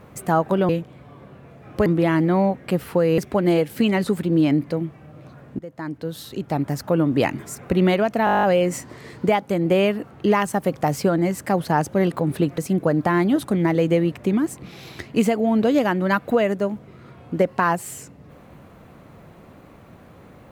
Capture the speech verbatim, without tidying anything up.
Estado colombiano, colombiano que fue poner fin al sufrimiento de tantos y tantas colombianas. Primero a través de atender las afectaciones causadas por el conflicto de cincuenta años con una ley de víctimas y segundo llegando a un acuerdo de paz